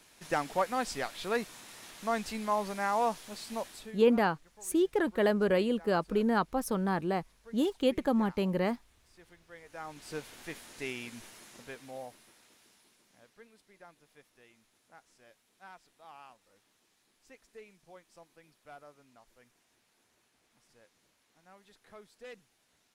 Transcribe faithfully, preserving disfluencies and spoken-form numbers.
down quite nicely actually. nineteen miles an hour. That's not too. ஏண்டா சீக்கிரம் கிளம்பு ரயிலுக்கு அப்படினு அப்பா சொன்னார்ல, ஏன் கேட்டுக்க மாட்டேங்கற? See if we can bring it down to fifteen a bit more. Uh, bring the speed down to fifteen. That's it. That's ah, I'll do. sixteen point something's better than nothing. That's it. And now we just coast in.